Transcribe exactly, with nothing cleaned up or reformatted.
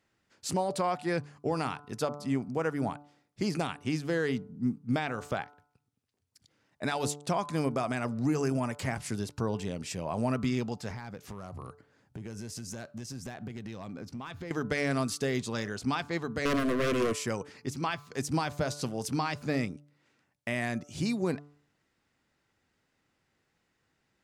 Small talk you or not. It's up to you, whatever you want. He's not. He's very matter of fact. And I was talking to him about, man, I really want to capture this Pearl Jam show. I want to be able to have it forever because this is that this is that big a deal. I'm, it's my favorite band on stage later. It's my favorite band on the radio show. It's my it's my festival. It's my thing. And he went